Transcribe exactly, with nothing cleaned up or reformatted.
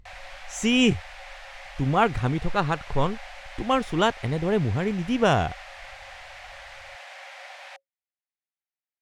ছিঃ! তোমাৰ ঘামি থকা হাতখন তোমাৰ চোলাত এনেদৰে মোহাৰি নিদিবা।